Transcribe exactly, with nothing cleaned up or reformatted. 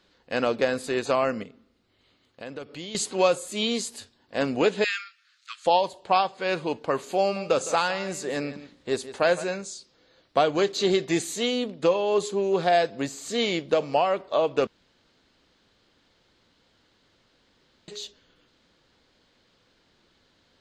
and against his army. And the beast was seized, and with him the false prophet who performed the signs in his presence, by which he deceived those who had received the mark of the beast.